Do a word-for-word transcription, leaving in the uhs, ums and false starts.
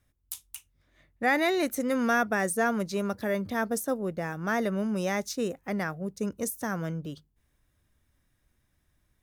Ranar Litinin ma ba za mu je makaranta ba saboda malaminmu ya ce ana hutun Easter Monday.